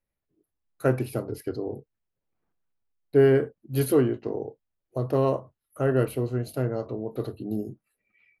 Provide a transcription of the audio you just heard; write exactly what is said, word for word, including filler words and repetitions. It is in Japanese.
帰ってきたんですけど、で、実を言うと、また海外を挑戦したいなと思った時に、